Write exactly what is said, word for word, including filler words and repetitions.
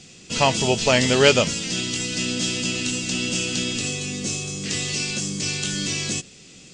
comfortable playing the rhythm.